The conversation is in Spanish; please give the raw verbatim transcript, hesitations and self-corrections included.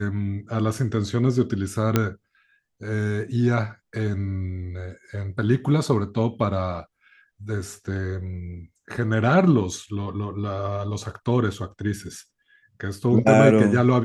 em, a las intenciones de utilizar eh, eh, I A en, eh, en películas, sobre todo para este, em, generar los, lo- lo- la- los actores o actrices, que es todo un tema y que ya Claro. lo